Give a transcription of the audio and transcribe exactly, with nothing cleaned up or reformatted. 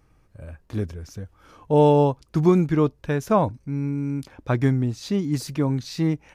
예, 들려드렸어요. 어, 두 분 비롯해서 음, 박윤미 씨, 이수경 씨,